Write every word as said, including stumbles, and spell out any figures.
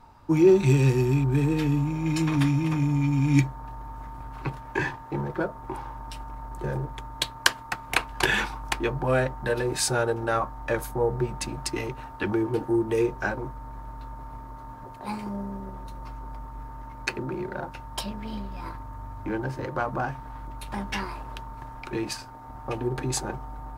Oh, yeah, yeah, baby. Hear me clap? Yeah. Your boy, Dele signing out. F O B T T A, the movement all day, and Kibira. Kibira. You wanna say bye bye? Bye bye. Peace. I'll do the peace sign.